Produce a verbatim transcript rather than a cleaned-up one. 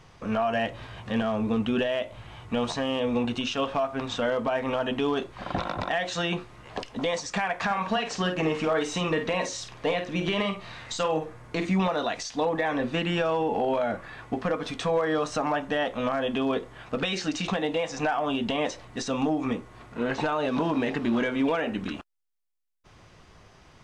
and all that, and um, we're gonna do that. You know what I'm saying? We're gonna get these shows popping so everybody can know how to do it. Actually, the dance is kind of complex looking if you already seen the dance thing at the beginning. So if you want to like slow down the video, or we'll put up a tutorial or something like that on how to do it. But basically, Teach Me How to Dance is not only a dance, it's a movement. It's not only a movement, it could be whatever you want it to be.